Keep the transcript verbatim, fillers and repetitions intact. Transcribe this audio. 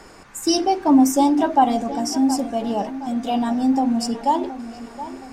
Sirve como centro para educación superior, entrenamiento musical